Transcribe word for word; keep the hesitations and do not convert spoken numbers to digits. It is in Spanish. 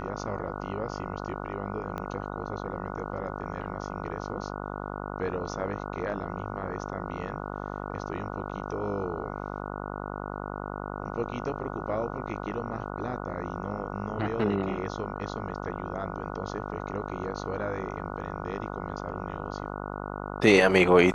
medidas ahorrativas y me estoy privando de muchas cosas solamente para tener más ingresos, pero sabes que a la misma vez también estoy un poquito un poquito preocupado porque quiero más plata y no, no veo de que eso, eso me está ayudando. Entonces pues creo que ya es hora de emprender y comenzar un negocio. Sí, amigo, y